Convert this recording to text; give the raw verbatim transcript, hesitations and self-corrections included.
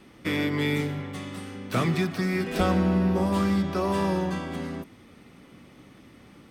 Там, где ты, там мой дом.